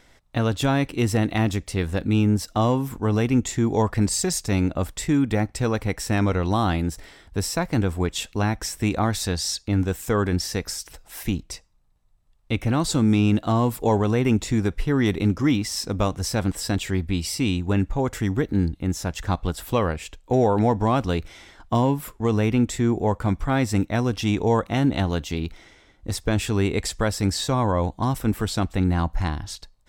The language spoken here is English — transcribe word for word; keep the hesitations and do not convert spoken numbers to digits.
Elegiac is an adjective that means of, relating to, or consisting of two dactylic hexameter lines, the second of which lacks the arsis in the third and sixth feet. It can also mean of or relating to the period in Greece about the seventh century B C when poetry written in such couplets flourished, or, more broadly, of, relating to, or comprising elegy or an elegy, especially expressing sorrow, often for something now past.